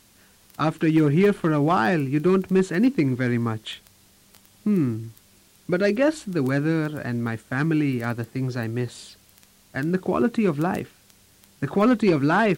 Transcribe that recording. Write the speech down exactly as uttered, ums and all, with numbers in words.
After you're here for a while, you don't miss anything very much. Hmm. But I guess the weather and my family are the things I miss. And the quality of life. The quality of life